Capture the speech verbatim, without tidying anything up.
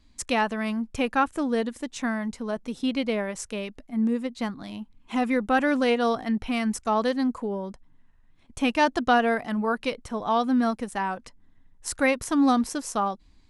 gathering, take off the lid of the churn to let the heated air escape and move it gently. Have your butter ladle and pan scalded and cooled. Take out the butter and work it till all the milk is out. Scrape some lumps of salt.